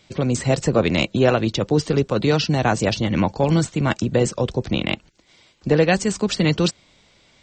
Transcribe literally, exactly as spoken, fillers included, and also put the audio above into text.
iz Hercegovine Jelavića pustili pod još nerazjašnjenim okolnostima i bez otkupnine. Delegacija Skupštine Turske